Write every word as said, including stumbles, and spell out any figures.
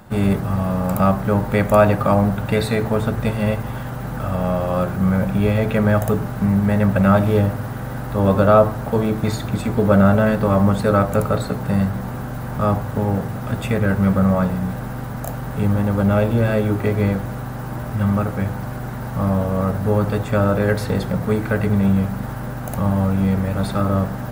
कि आप लोग पेपाल अकाउंट कैसे खोल सकते हैं। और ये है कि मैं ख़ुद मैंने बना लिया है, तो अगर आपको भी किस किसी को बनाना है तो आप मुझसे रब्ता कर सकते हैं, आपको अच्छे रेट में बनवा लेंगे। ये मैंने बना लिया है यूके के नंबर पे और बहुत अच्छा रेट से, इसमें कोई कटिंग नहीं है। और ये मेरा सारा